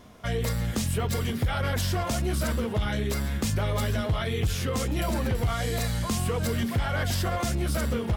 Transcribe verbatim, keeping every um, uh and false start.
Все будет хорошо, не забывай. Давай, давай, еще не унывай. Все будет хорошо, не забывай.